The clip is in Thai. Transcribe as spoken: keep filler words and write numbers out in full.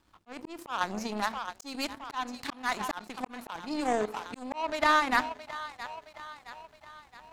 เฮ้ยพี่ฝากจริงๆนะชีวิตการทำงานอีกสามสิบคนมันฝากพี่อยู่อยู่โง่ไม่ได้นะ